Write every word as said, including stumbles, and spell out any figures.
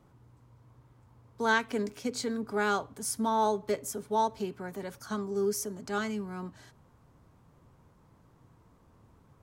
Blackened kitchen grout, the small bits of wallpaper that have come loose in the dining room,